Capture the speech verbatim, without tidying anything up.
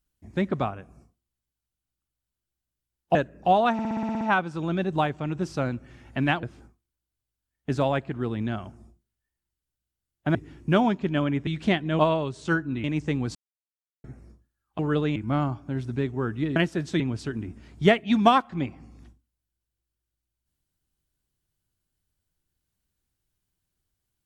Think about it. That all I have is a limited life under the sun, and that is all I could really know. I mean, no one could know anything. You can't know, oh, certainty. Anything was oh, really? Oh, there's the big word. And I said, so with certainty. Yet you mock me.